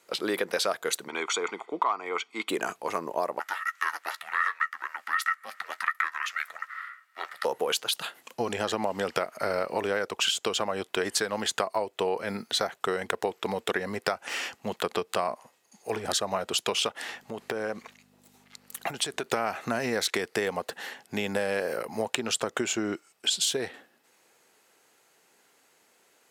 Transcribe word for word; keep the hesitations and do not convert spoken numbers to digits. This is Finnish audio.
liikenteen sähköistyminen yksi, jos niin kukaan ei olisi ikinä osannut arvata. Pois tästä. Olen ihan samaa mieltä. Äh, oli ajatuksissa tuo sama juttu ja itse en omista autoa, en sähköä enkä polttomoottoria mitä, mutta tota, oli ihan sama ajatus tuossa. Mutta äh, nyt sitten tämä, nämä E S G-teemat, niin äh, mua kiinnostaa kysyä se,